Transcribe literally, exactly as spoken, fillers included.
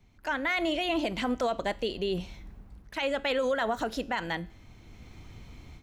ก่อนหน้านี้ก็ยังเห็นทำตัวปกติดีใครจะไปรู้แหละว่าเขาคิดแบบนั้น